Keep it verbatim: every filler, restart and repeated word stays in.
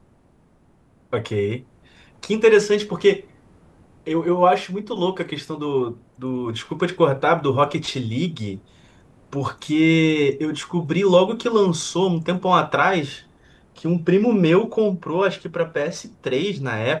Ok. Que interessante, porque eu, eu acho muito louca a questão do, do, desculpa te cortar, do Rocket League, porque eu descobri logo que lançou, um tempão atrás, que um primo meu comprou, acho que para P S três na